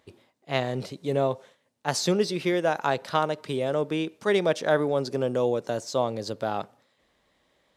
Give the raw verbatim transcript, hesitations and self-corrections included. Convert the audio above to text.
And, you know, as soon as you hear that iconic piano beat, pretty much everyone's going to know what that song is about.